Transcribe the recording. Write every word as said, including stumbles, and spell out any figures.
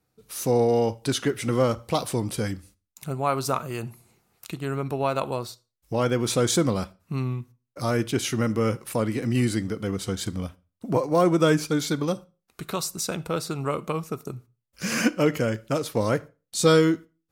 for description of a platform team. And why was that, Ian? Can you remember why that was? Why they were so similar? Mm. I just remember finding it amusing that they were so similar. Why were they so similar? Because the same person wrote both of them. Okay, that's why. So